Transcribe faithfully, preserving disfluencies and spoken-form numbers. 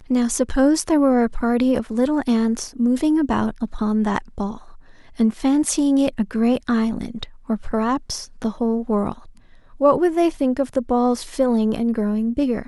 Now suppose there were a party of little ants moving about upon that ball, and fancying it a great island, or perhaps the whole world. What would they think of the ball's filling and growing bigger?